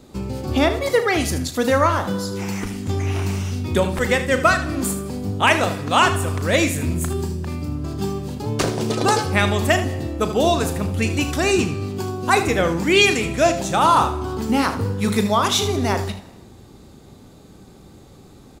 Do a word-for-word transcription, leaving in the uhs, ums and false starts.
Hand me the raisins for their eyes. Don't forget their buttons. I love lots of raisins. Look, Hamilton, the bowl is completely clean. I did a really good job. Now, you can wash it in that